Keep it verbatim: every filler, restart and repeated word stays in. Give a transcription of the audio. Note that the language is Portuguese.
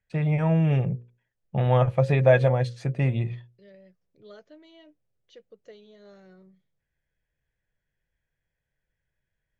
Seria um, uma facilidade a mais que você teria. É, lá também é, tipo, tem a,